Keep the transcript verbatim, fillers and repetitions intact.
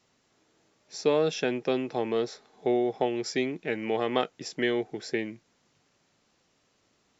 Sir Shenton Thomas Ho Hong Sing and Mohamed Ismail Hussain